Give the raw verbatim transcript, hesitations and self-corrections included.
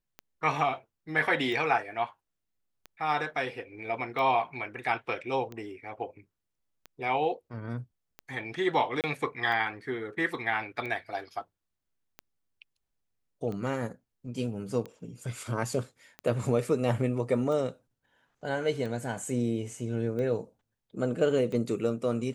ก็ไม่ค่อยดีเท่าไหร่อะเนาะถ้าได้ไปเห็นแล้วมันก็เหมือนเป็นการเปิดโลกดีครับผมแล้วอืมเห็นพี่บอกเรื่องฝึกงานคือพี่ฝึกงานตำแหน่งอะไรเหรอครับผมอ่ะจริงๆผมจบไฟฟ้าใช่ไหมแต่ผมไว้ฝึกงานเป็นโปรแกรมเมอร์ตอนนั้นไปเขียนภาษา C C level มันก็เลยเป็นจุดเริ่มต้นที่